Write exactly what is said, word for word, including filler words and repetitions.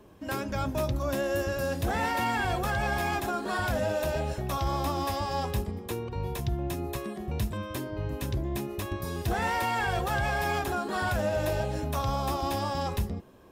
Nangamboko eh, wewe mama eh, oh. Wewe mama eh, oh.